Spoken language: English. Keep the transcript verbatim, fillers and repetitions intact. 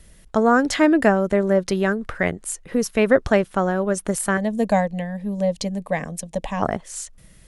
A long time ago there lived a young prince whose favorite playfellow was the son of the gardener who lived in the grounds of the palace.